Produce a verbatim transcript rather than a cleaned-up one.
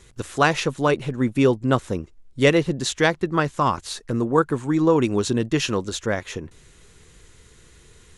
The flash of light had revealed nothing, yet it had distracted my thoughts, and the work of reloading was an additional distraction.